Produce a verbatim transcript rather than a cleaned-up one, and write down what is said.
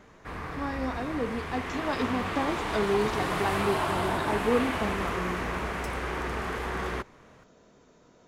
Oh my god, I mean legit, I cannot, if my parents arrange like blind date for me, I won't find out already.